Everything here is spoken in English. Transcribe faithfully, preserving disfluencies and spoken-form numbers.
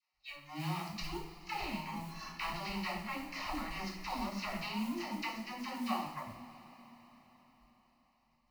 You're not too big. I believe that red cupboard is full of sardines and biscuits and bubble.